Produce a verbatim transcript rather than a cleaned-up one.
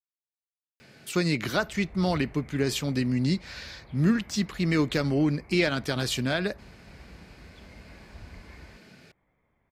Soigner gratuitement les populations démunies, multiprimées au Cameroun et à l'international.